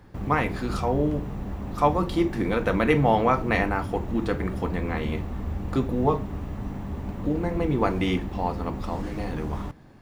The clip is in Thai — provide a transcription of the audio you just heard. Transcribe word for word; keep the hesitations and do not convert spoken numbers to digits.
ไม่คือเขาเขาก็คิดถึงแต่ไม่ได้มองว่าในอนาคตกูจะเป็นคนยังไงคือกูว่ากูแม่งไม่มีวันดีพอสำหรับเขาแน่ๆเลยว่ะ